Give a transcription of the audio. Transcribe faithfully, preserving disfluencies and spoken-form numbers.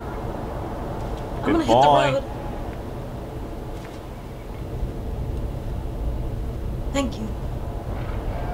I'm gonna hit the road. Thank you.